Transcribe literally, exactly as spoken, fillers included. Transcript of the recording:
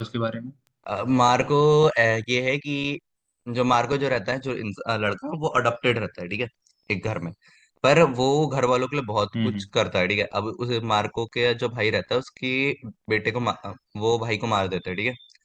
उसके बारे में। अ, मार्को अ, ये है कि जो मार्को जो रहता है, जो इंस- अ, लड़का वो अडॉप्टेड रहता है, ठीक है, एक घर में। पर वो घर वालों के लिए बहुत हम्म कुछ हम्म। करता है, ठीक है। अब उस मार्को के जो भाई रहता है उसकी बेटे को मा, वो भाई को मार देता है, ठीक है।